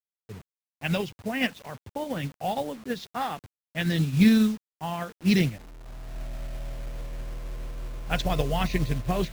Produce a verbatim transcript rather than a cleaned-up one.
And those plants are pulling all of this up, and then you are eating it. That's why the Washington Post